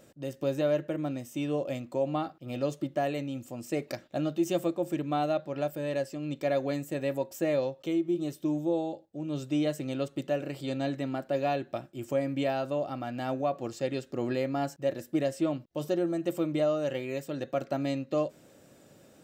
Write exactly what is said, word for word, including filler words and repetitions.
después de haber permanecido en coma en el hospital en Infonseca. La noticia fue confirmada por la Federación Nicaragüense de Boxeo. Kevin estuvo unos días en el Hospital Regional de Matagalpa y fue enviado a Managua por serios problemas de respiración. Posteriormente fue enviado de regreso al departamento